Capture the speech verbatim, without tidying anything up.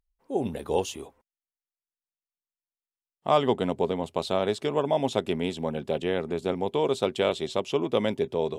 Un negocio. Algo que no podemos pasar es que lo armamos aquí mismo en el taller, desde el motor hasta el chasis, absolutamente todo.